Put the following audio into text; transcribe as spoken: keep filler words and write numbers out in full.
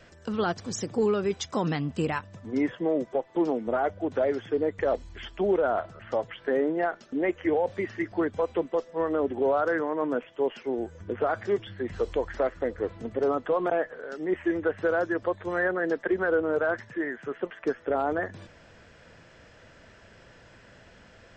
Vlatko Sekulović komentira. Mi smo u potpunom mraku, daju se neka štura saopštenja, neki opisi koji potom potpuno ne odgovaraju onome što su zaključci sa tog sastanka. Prema tome, mislim da se radi o potpuno jednoj neprimerenoj reakciji sa srpske strane.